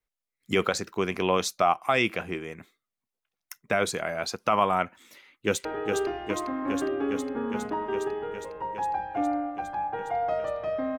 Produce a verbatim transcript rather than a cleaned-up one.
joka sitten kuitenkin loistaa aika hyvin täysiajassa. Tavallaan, jos, jos, jos, jos, jos, jos, jos, jos, jos, jos, jos, jos,